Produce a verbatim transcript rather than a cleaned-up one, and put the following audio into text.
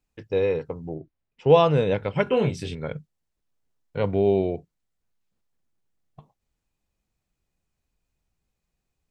때 약간 뭐 좋아하는 약간 활동이 있으신가요? 그냥 뭐